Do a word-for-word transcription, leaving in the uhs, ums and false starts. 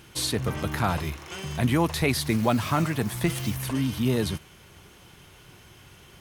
sip of Bacardi, and you're tasting one hundred fifty-three years of